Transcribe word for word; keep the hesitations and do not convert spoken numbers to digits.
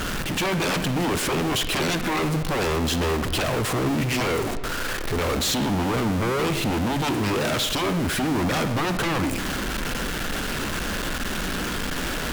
He turned out to be a famous character of the plains named California Joe, and on seeing the young boy, he immediately asked him if he were not Bill Cody.